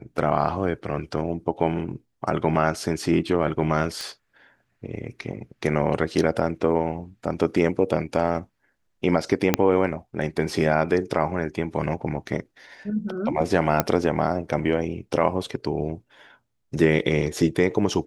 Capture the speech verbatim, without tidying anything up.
trabajo de pronto un poco mm, algo más sencillo, algo más eh, que, que no requiera tanto, tanto tiempo, tanta, y más que tiempo, eh, bueno, la intensidad del trabajo en el tiempo, ¿no? Como que Ujú. tomas llamada tras llamada, en cambio hay trabajos que tú, de, eh, sí tiene como su